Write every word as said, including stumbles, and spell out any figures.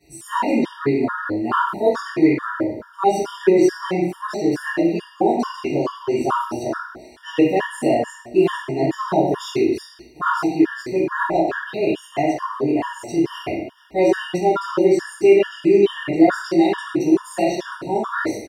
President Trump delivered State of the Union address tonight, which will session of Congress.